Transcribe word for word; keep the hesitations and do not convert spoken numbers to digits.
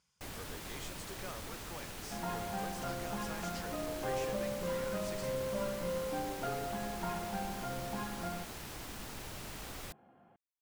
For vacations to come with Quince. Quince dot com slash trip for free shipping three hundred sixty-four.